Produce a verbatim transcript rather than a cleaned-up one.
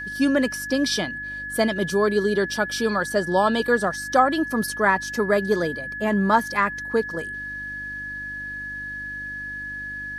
human extinction. Senate Majority Leader Chuck Schumer says lawmakers are starting from scratch to regulate it and must act quickly.